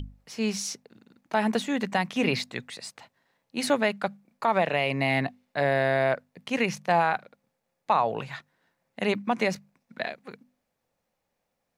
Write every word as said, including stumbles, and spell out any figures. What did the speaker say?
siis, tai häntä syytetään kiristyksestä. Isoveikka kavereineen öö, kiristää Paulia. Eli Matias